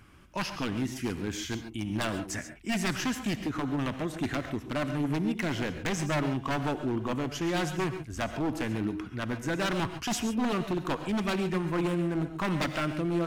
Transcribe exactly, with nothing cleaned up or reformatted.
o szkolnictwie wyższym i nauce. I ze wszystkich tych ogólnopolskich aktów prawnych wynika, że bezwarunkowo ulgowe przejazdy za pół ceny lub nawet za darmo przysługują tylko inwalidom wojennym, kombatantom i